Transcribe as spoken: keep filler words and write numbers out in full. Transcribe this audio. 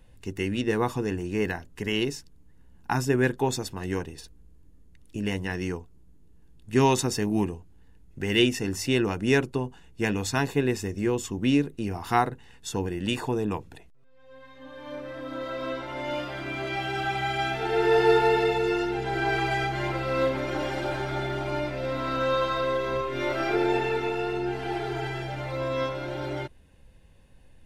que te vi debajo de la higuera, ¿crees? Has de ver cosas mayores. Y le añadió: yo os aseguro, veréis el cielo abierto y a los ángeles de Dios subir y bajar sobre el Hijo del Hombre.